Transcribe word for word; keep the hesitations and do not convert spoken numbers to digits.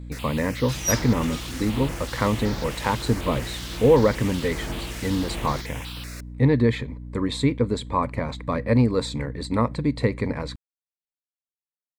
financial, economic, legal, accounting, or tax advice or recommendations in this podcast. In addition, the receipt of this podcast by any listener is not to be taken as